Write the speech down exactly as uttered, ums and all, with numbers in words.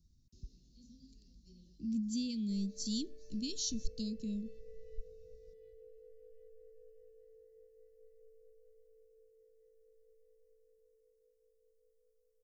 Где найти вещи в Токио?